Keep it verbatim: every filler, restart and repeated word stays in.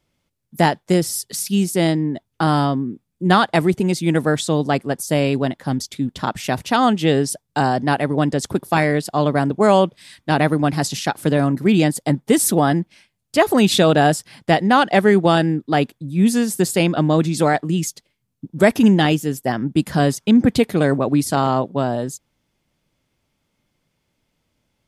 that this season, um, not everything is universal. Like, let's say when it comes to Top Chef challenges, uh, not everyone does quick fires all around the world. Not everyone has to shop for their own ingredients. And this one definitely showed us that not everyone like uses the same emojis, or at least recognizes them, because in particular, what we saw was